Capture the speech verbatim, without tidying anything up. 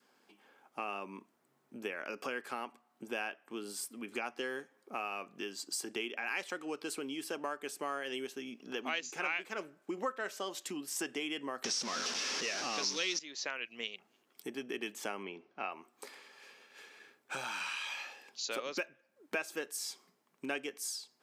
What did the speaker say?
um, there. The player comp that was we've got there uh, is sedate, and I struggle with this one. You said Marcus Smart, and then you said that we I, kind of I, we kind of we worked ourselves to sedated Marcus Smart. Yeah, because um, lazy sounded mean. It did. It did sound mean. Um, so so be, best fits, Nuggets.